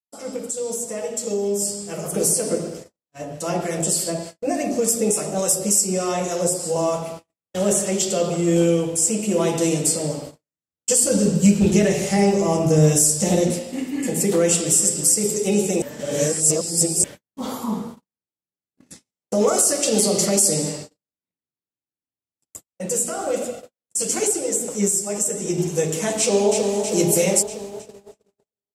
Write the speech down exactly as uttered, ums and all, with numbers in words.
group of tools, static tools, and I've got a separate uh, diagram just for that. And that includes things like L S P C I, L S block, L S H W, C P U I D, and so on. Just so that you can get a hang on the static configuration of the system, see if anything. The last section is on tracing. And to start with, so tracing is, is like I said, the, the catch-all, the advanced.